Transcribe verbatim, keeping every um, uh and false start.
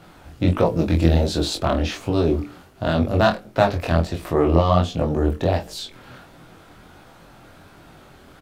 you'd got the beginnings of Spanish flu, um, and that, that accounted for a large number of deaths.